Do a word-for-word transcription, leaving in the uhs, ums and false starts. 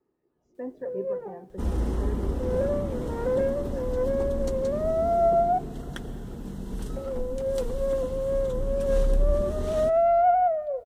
Spencer Abraham produced